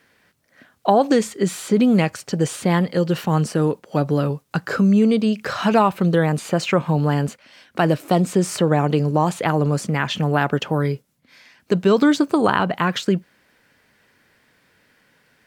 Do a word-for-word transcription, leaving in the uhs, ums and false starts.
All this is sitting next to the San Ildefonso Pueblo, a community cut off from their ancestral homelands by the fences surrounding Los Alamos National Laboratory. The builders of the lab actually